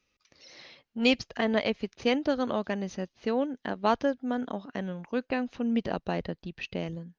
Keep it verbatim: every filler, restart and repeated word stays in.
Nebst einer effizienteren Organisation erwartet man auch einen Rückgang von Mitarbeiterdiebstählen.